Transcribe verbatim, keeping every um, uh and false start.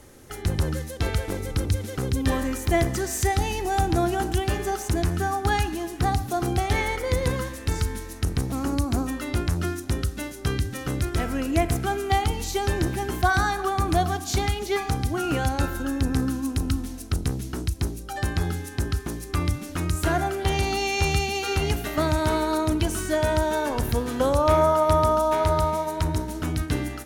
What is that to say when all your dreams have slipped away in half a minute? Oh. Every explanation you can find will never change it. We are through. Suddenly you found yourself alone.